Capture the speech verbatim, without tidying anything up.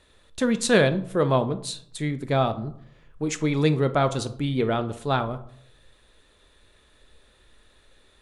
To return for a moment to the garden, which we linger about as a bee around a flower,